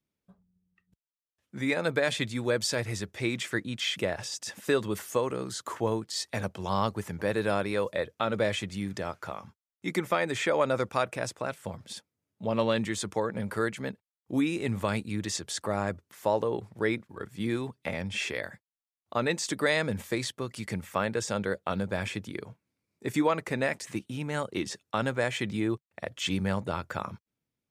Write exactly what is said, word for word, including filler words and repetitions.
The Unabashed You website has a page for each guest, filled with photos, quotes, and a blog with embedded audio at unabashed you dot com. You can find the show on other podcast platforms. Want to lend your support and encouragement? We invite you to subscribe, follow, rate, review, and share. On Instagram and Facebook, you can find us under Unabashed You. If you want to connect, the email is unabashedyou at gmail dot com.